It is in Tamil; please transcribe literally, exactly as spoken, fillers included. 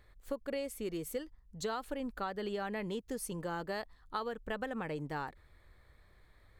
ஃபுக்ரே சீரிஸில் ஜாஃபரின் காதலியான நீத்து சிங்காக அவர் பிரபலமடைந்தார்.